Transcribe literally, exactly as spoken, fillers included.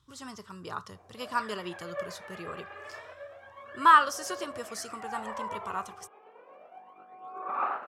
semplicemente cambiate, perché cambia la vita dopo le superiori. Ma allo stesso tempo io fossi completamente impreparata a questa